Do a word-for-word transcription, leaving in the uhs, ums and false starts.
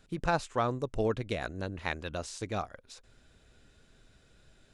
He passed round the port again and handed us cigars.